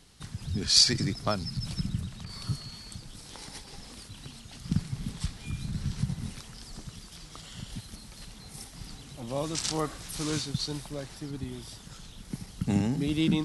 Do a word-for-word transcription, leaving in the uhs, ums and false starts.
You silly man. Of all the four pillars of sinful activities, mm-hmm. meat eating,